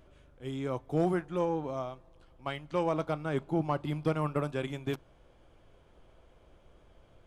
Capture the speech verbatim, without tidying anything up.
ఈ కోవిడ్లో మా ఇంట్లో వాళ్ళకన్నా ఎక్కువ మా టీంతోనే ఉండడం జరిగింది.